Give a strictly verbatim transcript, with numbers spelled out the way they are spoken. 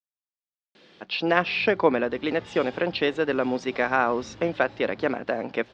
Nasce come la declinazione francese della musica house e infatti era chiamata anche